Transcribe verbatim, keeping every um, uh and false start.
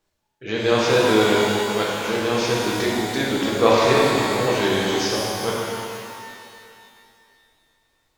J'ai bien fait de ouais, j'ai bien fait de t'écouter, de te parler, donc non, j'ai j'ai ça, ouais.